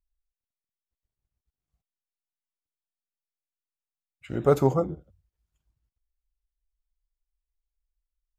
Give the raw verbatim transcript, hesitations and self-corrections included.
Tu veux pas tout run?